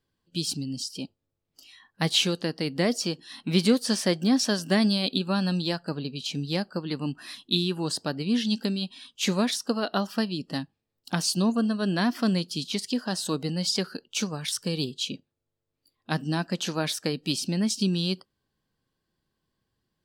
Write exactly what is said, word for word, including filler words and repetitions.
письменности. Отсчет этой дате ведется со дня создания Иваном Яковлевичем Яковлевым и его сподвижниками чувашского алфавита, основанного на фонетических особенностях чувашской речи. Однако чувашская письменность имеет